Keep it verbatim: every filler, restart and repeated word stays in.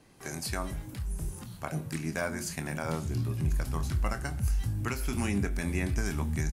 Atención para utilidades generadas del dos mil catorce para acá, pero esto es muy independiente de lo que